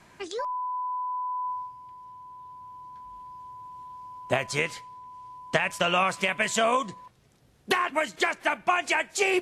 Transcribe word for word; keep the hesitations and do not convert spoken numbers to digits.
Are you? That's it? That's the last episode? That was just a bunch of cheap